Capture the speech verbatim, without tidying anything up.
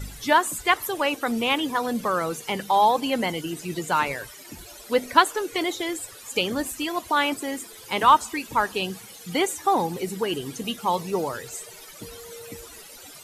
just steps away from Nanny Helen Burroughs and all the amenities you desire. With custom finishes, stainless steel appliances, and off-street parking, this home is waiting to be called yours.